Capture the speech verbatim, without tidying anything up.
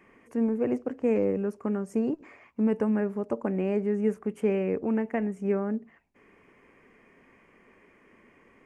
Estoy muy feliz porque los conocí y me tomé foto con ellos y escuché una canción.